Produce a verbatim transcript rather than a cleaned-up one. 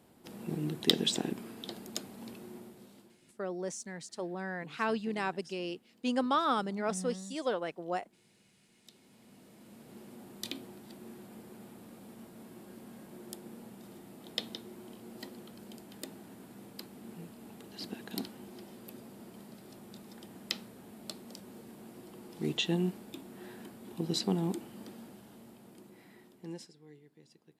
And look the other side. For listeners to learn how you navigate being a mom, and you're also mm-hmm. a healer, like what? Put this back on. Reach in, pull this one out, and this is where you're basically